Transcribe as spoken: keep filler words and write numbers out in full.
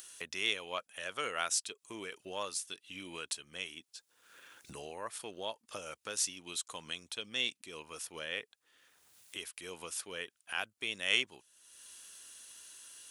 idea whatever as to who it was that you were to meet, nor for what purpose he was coming to meet Gilverthwaite, if Gilverthwaite had been able